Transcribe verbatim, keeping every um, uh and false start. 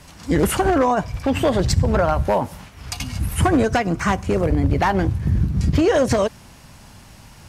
손으로 국솥을 짚어버려 갖고 손 여기까지 다 뒤어버렸는데 나는 뒤어서